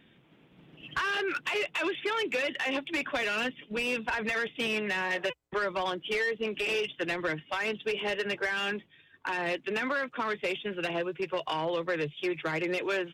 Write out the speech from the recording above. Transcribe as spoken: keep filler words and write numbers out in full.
Um, I, I was feeling good. I have to be quite honest. We've I've never seen uh, the number of volunteers engaged, the number of signs we had in the ground, uh, the number of conversations that I had with people all over this huge ride, and it was